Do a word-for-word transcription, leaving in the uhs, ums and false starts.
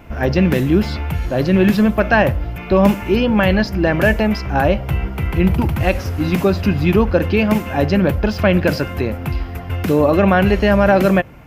Eigen values, तो eigen values हमें पता है, तो हम a minus lambda times I into x is equals to zero करके हम आइजन वेक्टर्स फाइंड कर सकते हैं। तो अगर मान लेते हैं हमारा अगर